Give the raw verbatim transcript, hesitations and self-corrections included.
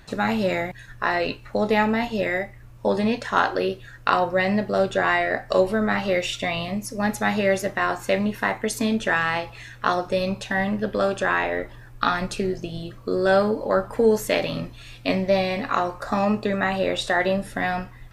to my hair. I pull down my hair, holding it tautly. I'll run the blow dryer over my hair strands. Once my hair is about seventy-five percent dry, I'll then turn the blow dryer onto the low or cool setting, and then I'll comb through my hair starting from